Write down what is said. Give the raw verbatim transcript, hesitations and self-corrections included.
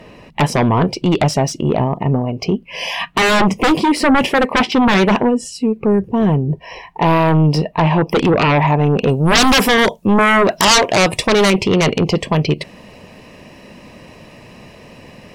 Esselmont, E S S E L M O N T. And thank you so much for the question, Mary. That was super fun. And I hope that you are having a wonderful move out of twenty nineteen and into twenty twenty.